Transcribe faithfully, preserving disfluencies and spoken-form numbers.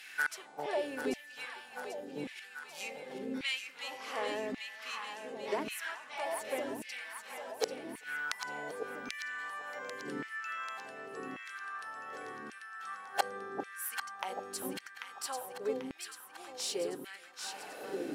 to play with you, with you. You make me happy. That's what best friends do. Sit and talk, talk with me. Share my